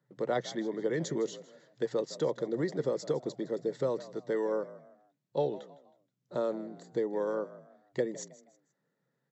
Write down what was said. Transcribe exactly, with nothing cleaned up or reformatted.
But actually, when we got into it, they felt stuck. And the reason they felt stuck was because they felt that they were old and they were getting